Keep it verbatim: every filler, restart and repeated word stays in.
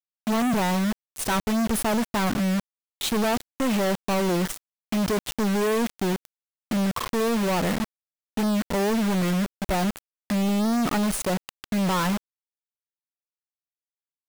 One day, stopping beside a fountain, she let her hair fall loose and dipped her weary feet in the cool water when an old woman, bent and leaning on a stick, came by.